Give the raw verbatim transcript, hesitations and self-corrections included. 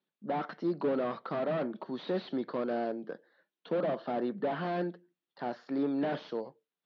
وقتی گناهکاران کوشش می‌کنند تو را فریب دهند تسلیم نشو.